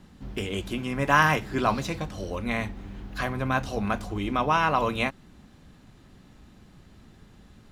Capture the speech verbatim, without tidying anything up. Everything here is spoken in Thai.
เอ๋เอ๋คิดงี้ไม่ได้คือเราไม่ใช่กระโถนไงใครมันจะมาถมมาถุยมาว่าเราอย่างเงี้ย